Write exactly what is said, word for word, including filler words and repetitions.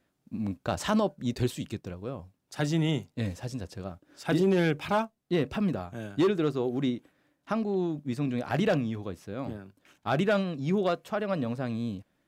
그러니까 산업이 될 수 있겠더라고요. 사진이? 예, 사진 자체가. 사진을 예, 팔아? 예, 팝니다. 예. 예를 들어서 우리 한국 위성 중에 아리랑 이 호가 있어요. 예. 아리랑 이 호가 촬영한 영상이